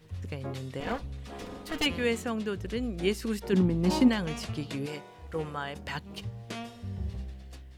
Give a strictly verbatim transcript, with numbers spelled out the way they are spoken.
가 있는데요. 초대교회 성도들은 예수 그리스도를 믿는 신앙을 지키기 위해 로마의 박